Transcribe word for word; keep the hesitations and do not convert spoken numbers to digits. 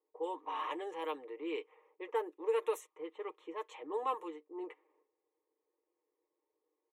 그 많은 사람들이 일단 우리가 또 대체로 기사 제목만 보는